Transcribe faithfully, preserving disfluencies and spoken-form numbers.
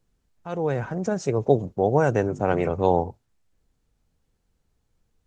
하루에 한 잔씩은 꼭 먹어야 되는 사람이라서